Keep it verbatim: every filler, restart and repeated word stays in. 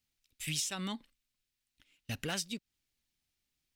puissamment la place du